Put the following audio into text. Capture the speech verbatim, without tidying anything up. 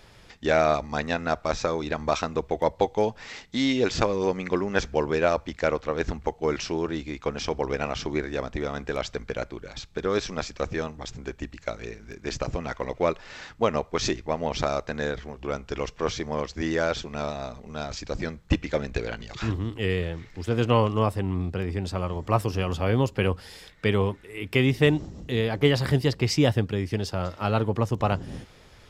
Ya mañana pasado irán bajando poco a poco y el sábado, domingo, lunes volverá a picar otra vez un poco el sur y, y con eso volverán a subir llamativamente las temperaturas. Pero es una situación bastante típica de, de, de esta zona, con lo cual, bueno, pues sí, vamos a tener durante los próximos días una, una situación típicamente veraniega. Uh-huh. eh, ustedes no, no hacen predicciones a largo plazo, eso ya lo sabemos, pero, pero ¿qué dicen eh, aquellas agencias que sí hacen predicciones a, a largo plazo para